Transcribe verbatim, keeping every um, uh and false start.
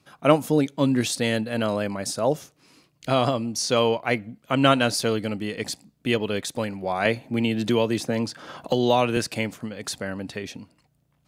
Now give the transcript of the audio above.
I don't fully understand N L A myself, um, so I, I'm not necessarily going to be ex be able to explain why we need to do all these things. A lot of this came from experimentation.